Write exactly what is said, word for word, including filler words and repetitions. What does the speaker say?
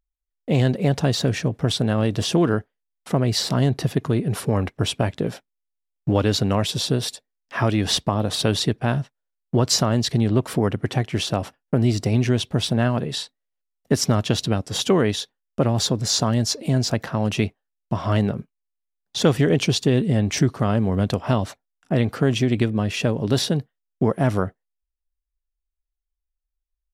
and antisocial personality disorder from a scientifically informed perspective. What is a narcissist? How do you spot a sociopath? What signs can you look for to protect yourself from these dangerous personalities? It's not just about the stories, but also the science and psychology behind them. So if you're interested in true crime or mental health, I'd encourage you to give my show a listen wherever